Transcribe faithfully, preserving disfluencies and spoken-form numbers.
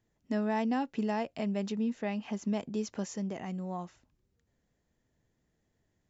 Naraina Pillai and Benjamin Frank has met this person that I know of